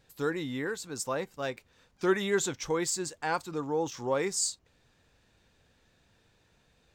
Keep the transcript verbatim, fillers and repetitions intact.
thirty years of his life, like thirty years of choices after the Rolls Royce.